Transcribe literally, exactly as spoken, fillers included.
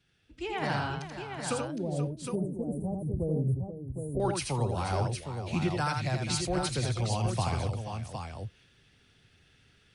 Yeah. yeah. So, so, so sports for a while. He did not have a sports physical on file.